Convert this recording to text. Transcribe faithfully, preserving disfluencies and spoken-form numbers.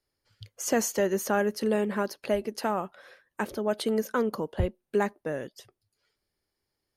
Sester decided to learn how to play guitar after watching his uncle play Blackbird.